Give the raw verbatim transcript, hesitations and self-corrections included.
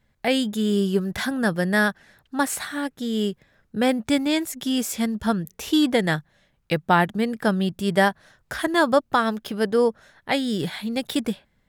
ꯑꯩꯒꯤ ꯌꯨꯝꯊꯪꯅꯕꯅ ꯃꯁꯥꯒꯤ ꯃꯦꯟꯇꯦꯅꯦꯟꯁꯀꯤ ꯁꯦꯟꯐꯝ ꯊꯤꯗꯅ ꯑꯦꯄꯥꯔꯠꯃꯦꯟꯠ ꯀꯝꯃꯤꯇꯤꯗ ꯈꯟꯅꯕ ꯄꯥꯝꯈꯤꯕꯗꯨ ꯑꯩ ꯍꯩꯅꯈꯤꯗꯦ꯫